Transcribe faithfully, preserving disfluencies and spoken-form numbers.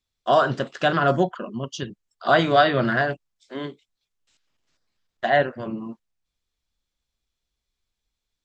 اه انت بتتكلم على بكره الماتش ال- ايوه ايوه انا عارف. مم. انت عارف والله.